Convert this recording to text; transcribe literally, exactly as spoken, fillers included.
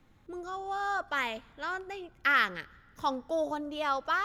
มึงก็เวอร์ไปแล้วในอ่างอ่ะของกูคนเดียวปะ